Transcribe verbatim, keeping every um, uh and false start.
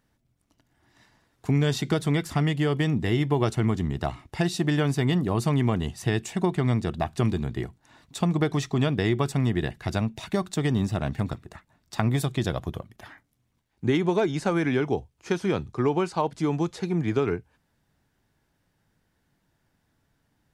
국내 시가총액 삼 위 기업인 네이버가 젊어집니다. 팔십일 년생인 여성 임원이 새해 최고 경영자로 낙점됐는데요. 천구백구십구 년 네이버 창립 이래 가장 파격적인 인사라는 평가입니다. 장규석 기자가 보도합니다. 네이버가 이사회를 열고 최수연 글로벌 사업지원부 책임 리더를